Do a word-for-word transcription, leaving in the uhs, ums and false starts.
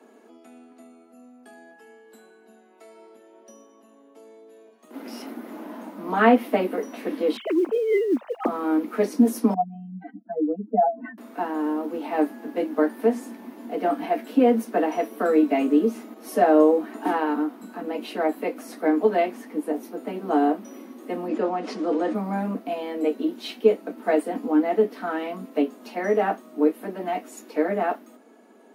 My favorite tradition on Christmas morning, I wake up, uh, we have a big breakfast. I don't have kids, but I have furry babies. So uh, I make sure I fix scrambled eggs because that's what they love. Then we go into the living room and they each get a present one at a time. They tear it up, wait for the next, tear it up.